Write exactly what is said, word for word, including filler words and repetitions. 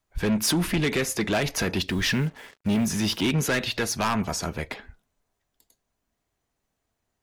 Wenn zu viele Gäste gleichzeitig duschen, nehmen sie sich gegenseitig das Warmwasser weg.